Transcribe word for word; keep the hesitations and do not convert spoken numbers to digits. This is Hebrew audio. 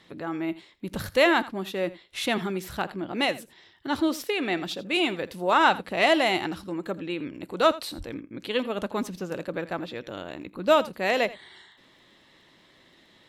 וגם מתחתיה, כמו ששם המשחק מרמז. אנחנו אוספים משאבים ותבואה וכאלה, אנחנו מקבלים נקודות, אתם מכירים כבר את הקונספט הזה לקבל כמה שיותר נקודות וכאלה.